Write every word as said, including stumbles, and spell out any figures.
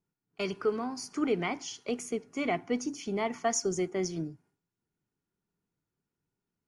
Elle commence tous les matchs excepté la petite finale face aux États-Unis.